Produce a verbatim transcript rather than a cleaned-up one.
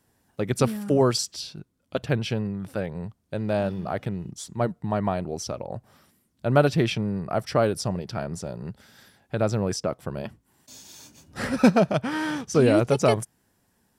Like it's a yeah. forced attention thing, and then I can my my mind will settle. And meditation, I've tried it so many times, and it hasn't really stuck for me. So yeah, that's how.